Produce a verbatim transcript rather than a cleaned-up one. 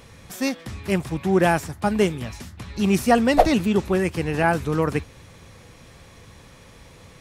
en futuras pandemias. Inicialmente, el virus puede generar dolor de